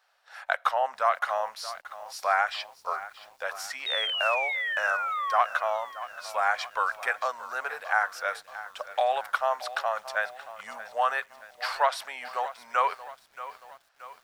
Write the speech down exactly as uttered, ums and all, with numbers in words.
at calm dot com slash Bert. That's C A L M dot com slash Bert. Get unlimited access to all of Calm's content. You want it. Trust me, you don't know it.